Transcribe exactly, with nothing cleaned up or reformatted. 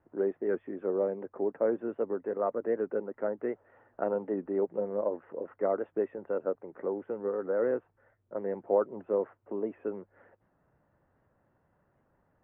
raised the issues around the courthouses that were dilapidated in the county, and indeed the opening of, of Garda stations that had been closed in rural areas, and the importance of policing